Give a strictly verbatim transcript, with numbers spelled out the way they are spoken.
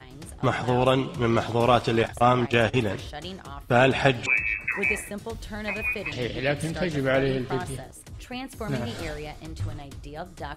محظورا من محظورات الإحرام جاهلا، فالحج لكن تجب عليه الفدية.